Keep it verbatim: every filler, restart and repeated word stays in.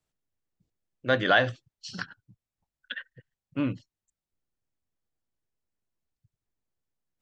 那你来，嗯。